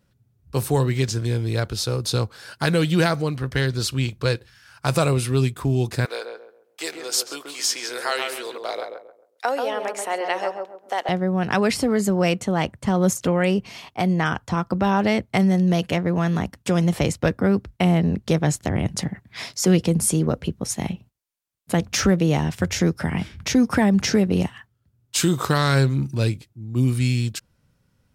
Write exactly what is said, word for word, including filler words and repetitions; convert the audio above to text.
before we get to the end of the episode. So I know you have one prepared this week, but I thought it was really cool kind of getting the spooky season. How are you feeling about it? Oh, yeah, I'm excited. I hope that everyone, I wish there was a way to like tell the story and not talk about it and then make everyone like join the Facebook group and give us their answer so we can see what people say. It's like trivia for true crime. True crime trivia. True crime, like movie